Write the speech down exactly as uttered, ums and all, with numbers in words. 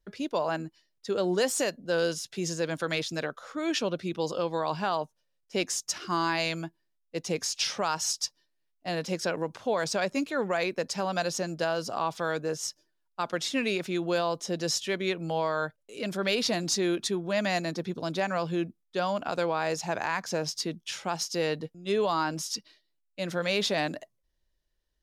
people and to elicit those pieces of information that are crucial to people's overall health takes time, it takes trust, and it takes a rapport. So I think you're right that telemedicine does offer this opportunity, if you will, to distribute more information to, to women and to people in general who don't otherwise have access to trusted, nuanced information.